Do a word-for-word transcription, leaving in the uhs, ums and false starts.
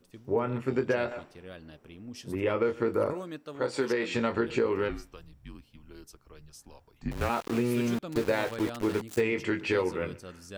one for the death, the other for the preservation of her children, did not lean to that which would have saved her children.